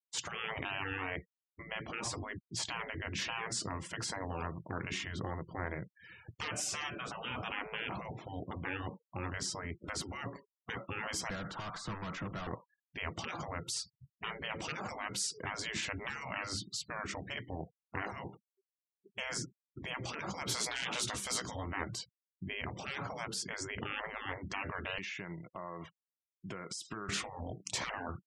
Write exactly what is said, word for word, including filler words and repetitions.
strong A I may possibly stand a good chance of fixing a lot of our issues on the planet. That said, there's a lot that I'm not hopeful about, obviously, this book. But obviously, I talk so much about the apocalypse. And the apocalypse, as you should know as spiritual people, I hope, is the apocalypse is not just a physical event. The apocalypse is the ongoing degradation of the spiritual tower